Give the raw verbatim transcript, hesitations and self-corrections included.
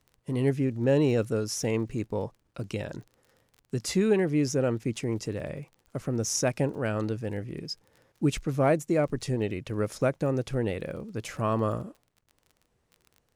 and interviewed many of those same people again. The two interviews that I'm featuring today are from the second round of interviews, which provides the opportunity to reflect on the tornado, the trauma,